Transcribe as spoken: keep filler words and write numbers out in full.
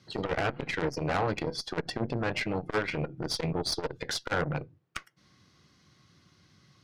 The circular aperture is analogous to a two-dimensional version of the single-slit experiment.